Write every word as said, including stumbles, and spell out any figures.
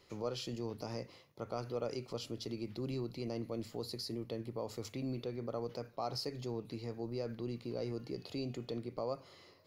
वर्ष जो होता है प्रकाश द्वारा एक वर्ष में चली गई दूरी होती है nine point four six into ten की पावर फिफ्टीन मीटर के बराबर होता है। पारसेक जो होती है वो भी आप दूरी की इकाई होती है थ्री इंटू टेन की पावर